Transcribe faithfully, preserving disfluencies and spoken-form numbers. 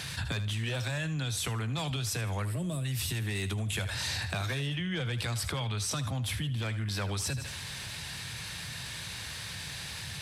du R N sur le nord de Sèvres. Jean-Marie Fievé est donc réélu avec un score de cinquante-huit virgule zéro sept.